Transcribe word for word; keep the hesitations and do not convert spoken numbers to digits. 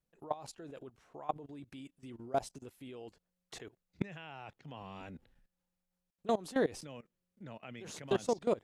roster that would probably beat the rest of the field too. Ah, come on. No, I'm serious. No, no, I mean, they're, come they're on. They're so good.